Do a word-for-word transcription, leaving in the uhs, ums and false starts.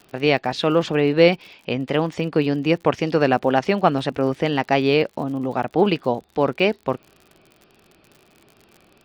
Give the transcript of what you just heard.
cardíaca. Solo sobrevive entre un cinco y un diez por ciento de la población cuando se produce en la calle o en un lugar público. ¿Por qué? Porque